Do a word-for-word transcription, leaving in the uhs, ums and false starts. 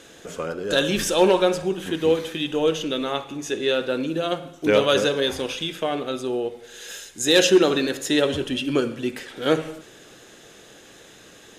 Pfeile, ja. Da lief es auch noch ganz gut für, Deut- für die Deutschen, danach ging es ja eher da nieder. Und ja, da war ich ja. selber jetzt noch Skifahren, also sehr schön, aber den F C habe ich natürlich immer im Blick. Ne?